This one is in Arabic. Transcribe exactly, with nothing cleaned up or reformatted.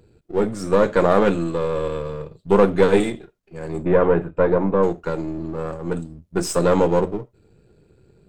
ويجز ده كان عامل آه، دورك جاي، يعني دي عملت انتاج جامدة، وكان عامل بالسلامة برضو.